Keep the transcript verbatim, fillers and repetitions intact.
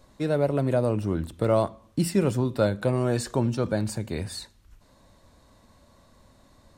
He d'haver-la mirada als ulls, però i si resulta que no és com jo pense que és?